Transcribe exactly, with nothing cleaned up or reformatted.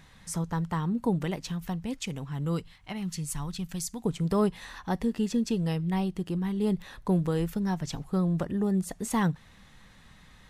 sáu tám tám cùng với lại trang fanpage Chuyển động Hà Nội ép em chín sáu trên Facebook của chúng tôi. À, thư ký chương trình ngày hôm nay, thư ký Mai Liên cùng với Phương Nga và Trọng Khương vẫn luôn sẵn sàng